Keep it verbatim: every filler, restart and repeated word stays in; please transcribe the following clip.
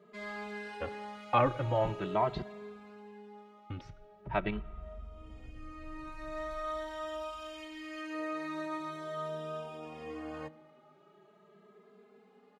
are among the largest, having